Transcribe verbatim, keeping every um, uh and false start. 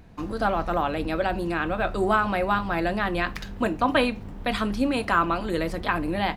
พูดตลอดตลอดอะไรเงี้ยเวลามีงานว่าแบบเออว่างไหมว่างไหมแล้วงานเนี้ยเหมือนต้องไปไปทำที่อเมริกามั้งหรืออะไรสักอย่างหนึ่งนี่แหละ